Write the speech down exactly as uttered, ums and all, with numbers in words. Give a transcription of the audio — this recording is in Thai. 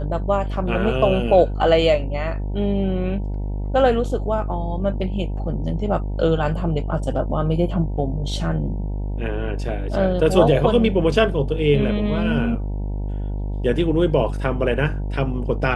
แบบว่าทำอ่แล้วไม่ตรงปกาอะไรอย่างเงี้ยอืมก็เลยรู้สึกว่าอ๋อมันเป็นเหตุผลหนึ่งที่แบบเออร้านทำเล็บอาจจะแบบว่าไม่ได้ทำโปรโมชั่นอ่าใช่เออใช่แต่เพราะว่าคนส่วนใหญ่เขาก็มีโปรโมชั่นของตัวเองอืแหละผมว่ามอย่างที่คุณนุ้ยบอกทำอะไรนะทำขนตา